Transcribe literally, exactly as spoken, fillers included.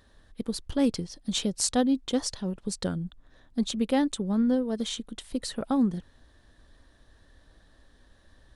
It was plated, and she had studied just how it was done, and she began to wonder whether she could fix her own that